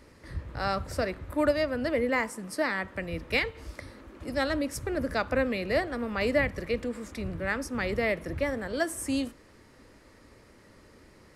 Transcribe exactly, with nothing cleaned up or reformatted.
Sorry கூடவே வந்து vanilla எசன்ஸும் add பண்ணியிருக்கேன். இது நல்லா மிக்ஸ் பண்ணதுக்கு அப்புறமேலு நம்ம மைதா எடுத்திருக்கேன், டூ ஃபிஃப்டீன் கிராம்ஸ் மைதா எடுத்திருக்கேன். அதை நல்லா சீவ்